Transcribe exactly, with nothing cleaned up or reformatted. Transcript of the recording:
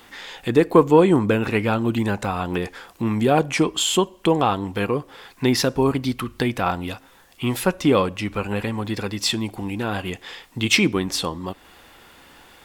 Ed ecco a voi un bel regalo di Natale, un viaggio sotto l'albero nei sapori di tutta Italia. Infatti oggi parleremo di tradizioni culinarie, di cibo insomma.